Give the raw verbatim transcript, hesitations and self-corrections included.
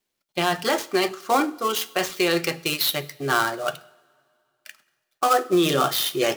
Tehát lesznek fontos beszélgetések nálad. A nyilas jegy.